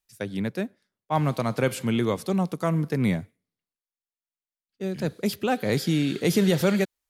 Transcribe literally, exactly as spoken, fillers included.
τι θα γίνεται. Πάμε να το ανατρέψουμε λίγο αυτό, να το κάνουμε ταινία. Και, έχει πλάκα, έχει, έχει ενδιαφέρον.